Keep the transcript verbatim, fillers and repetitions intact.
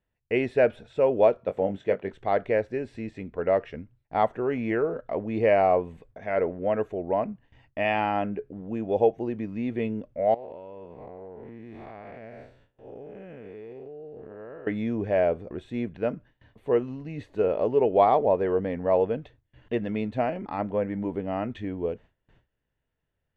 A S A P's So What, the Foam Skeptics podcast, is ceasing production. After a year, we have had a wonderful run, and we will hopefully be leaving all you have received them for at least a, a little while while they remain relevant. In the meantime, I'm going to be moving on to uh,